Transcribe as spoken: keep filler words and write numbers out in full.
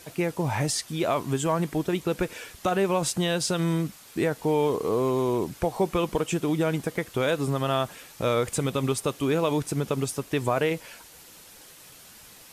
taky jako hezký a vizuálně poutavý klipy. Tady vlastně jsem jako uh, pochopil, proč je to udělaný tak, jak to je, to znamená, uh, chceme tam dostat tu hlavu, chceme tam dostat ty vary